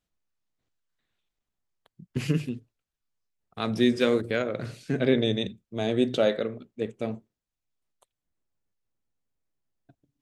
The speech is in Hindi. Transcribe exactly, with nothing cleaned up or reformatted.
आप जीत जाओगे क्या? अरे नहीं नहीं, मैं भी ट्राई करूंगा, देखता हूँ।